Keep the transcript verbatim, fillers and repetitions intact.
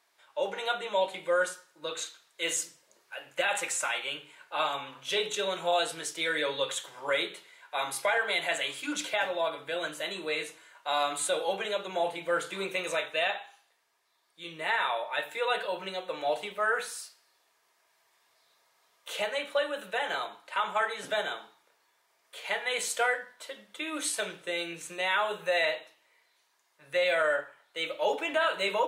Opening up the multiverse looks is that's exciting. Um, Jake Gyllenhaal as Mysterio looks great. Um, Spider-Man has a huge catalog of villains anyways, um, so opening up the multiverse, doing things like that, you now, I feel like opening up the multiverse, can they play with Venom? Tom Hardy's Venom. Can they start to do some things now that they are, they've opened up, they've opened